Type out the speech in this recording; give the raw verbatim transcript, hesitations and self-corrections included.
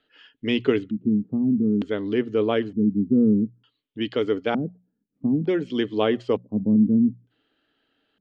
Makers became founders and lived the lives they deserve. Because of that, founders live lives of abundance,